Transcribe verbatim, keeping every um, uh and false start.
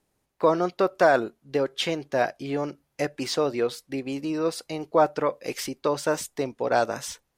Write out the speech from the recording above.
Con un total de ochenta y un episodios divididos en cuatro exitosas temporadas.